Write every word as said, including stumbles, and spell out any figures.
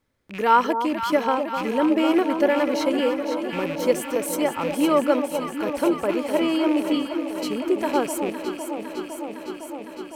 ग्राहकेभ्यः विलम्बेन वितरणविषये मध्यस्थस्य अभियोगं कथं परिहरेयम् इति चिन्तितः अस्मि।